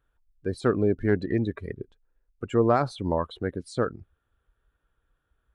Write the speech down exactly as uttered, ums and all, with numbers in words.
They certainly appeared to indicate it, but your last remarks make it certain.